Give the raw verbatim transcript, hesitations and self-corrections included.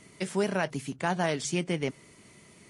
Fue ratificada el siete de